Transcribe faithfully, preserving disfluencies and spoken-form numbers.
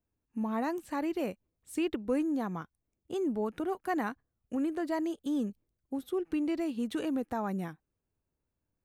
ᱢᱟᱲᱟᱝ ᱥᱟᱹᱨᱤ ᱨᱮ ᱥᱤᱴ ᱵᱟᱹᱧ ᱧᱟᱢᱟ ᱾ ᱤᱧ ᱵᱚᱛᱚᱨᱚᱜ ᱠᱟᱱᱟ ᱩᱱᱤ ᱫᱚ ᱡᱟᱹᱱᱤᱡ ᱤᱧ ᱩᱥᱩᱞ ᱯᱤᱸᱰᱟᱹ ᱨᱮ ᱦᱤᱡᱩᱜᱼᱮ ᱢᱮᱛᱟᱣᱟᱧᱟ ᱾